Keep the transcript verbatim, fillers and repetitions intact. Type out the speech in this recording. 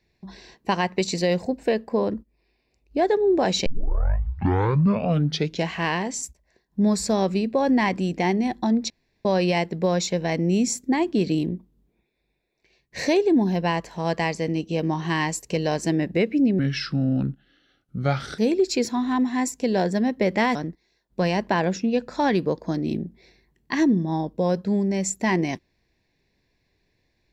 فقط به چیزای خوب فکر کن. یادمون باشه آنچه که هست مساوی با ندیدن آنچه باید باشه و نیست نگیریم. خیلی موهبت‌ها در زندگی ما هست که لازمه ببینیمشون و خیلی چیزها هم هست که لازمه بدن باید براشون یه کاری بکنیم. اما با دونستن